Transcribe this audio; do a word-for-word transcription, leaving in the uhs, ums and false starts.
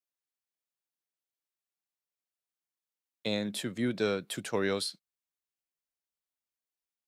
And to view the tutorials,